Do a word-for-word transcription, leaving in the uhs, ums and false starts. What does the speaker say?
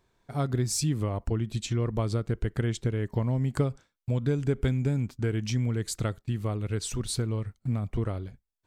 agresivă a politicilor bazate pe creștere economică, model dependent de regimul extractiv al resurselor naturale.